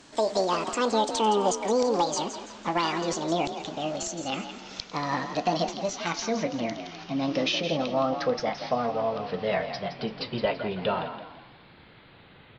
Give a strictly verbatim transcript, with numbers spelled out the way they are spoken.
The, the, uh, the time here to turn this green laser around using a mirror, you can barely see there, uh, that then hits this half-silvered mirror, and then goes shooting along towards that far wall over there, to, that, to be that green dot.